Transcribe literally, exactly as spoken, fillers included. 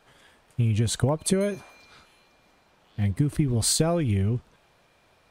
And you just go up to it, and Goofy will sell you